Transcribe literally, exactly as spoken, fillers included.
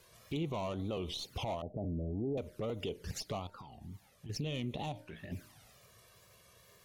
Ivar Los Park on Mariaberget, Stockholm, is named after him.